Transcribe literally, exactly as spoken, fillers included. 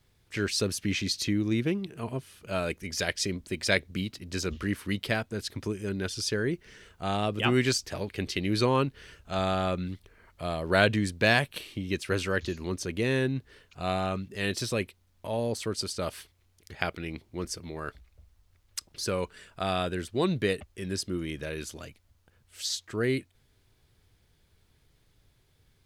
subspecies two leaving off, uh, like the exact same, the exact beat. It does a brief recap that's completely unnecessary. Uh, but yep. then we just tell, continues on. Um, uh, Radu's back. He gets resurrected once again. Um, and it's just like all sorts of stuff happening once more. So uh, there's one bit in this movie that is like straight